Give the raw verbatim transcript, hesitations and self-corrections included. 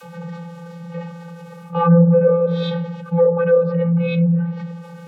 Poor widows, poor widows indeed.